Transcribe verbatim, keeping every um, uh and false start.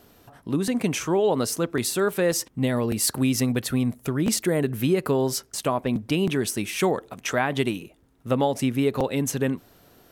losing control on the slippery surface, narrowly squeezing between three stranded vehicles, stopping dangerously short of tragedy. The multi-vehicle incident